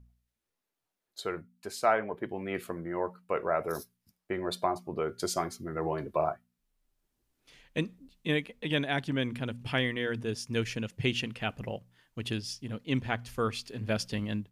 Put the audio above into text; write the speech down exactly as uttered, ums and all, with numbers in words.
sort of deciding what people need from New York, but rather being responsible to, to selling something they're willing to buy. And you know, again, Acumen kind of pioneered this notion of patient capital, which is, you know, impact first investing. And